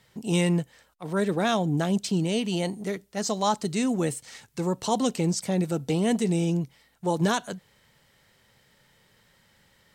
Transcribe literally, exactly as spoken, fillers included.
in right around nineteen eighty. And there, that's a lot to do with the Republicans kind of abandoning, well, not